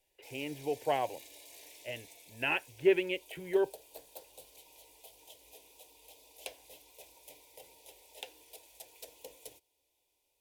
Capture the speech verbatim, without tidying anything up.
tangible problem. And not giving it to your